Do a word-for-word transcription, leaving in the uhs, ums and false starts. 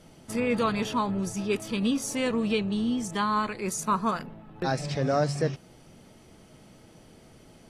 دانش آموزی تنیس روی میز در اصفهان از کلاس